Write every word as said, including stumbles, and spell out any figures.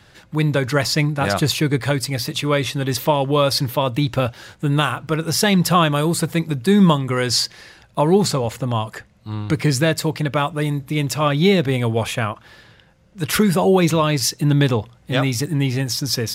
window dressing. That's yeah. just sugarcoating a situation that is far worse and far deeper than that. But at the same time, I also think the doom-mongerers are also off the mark mm. because they're talking about the, the entire year being a washout. The truth always lies in the middle in yep. these in these instances.